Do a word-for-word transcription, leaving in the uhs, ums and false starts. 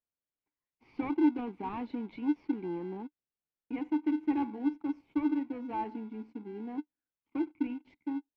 sobredosagem de insulina. E essa terceira busca, sobredosagem de insulina, foi crítica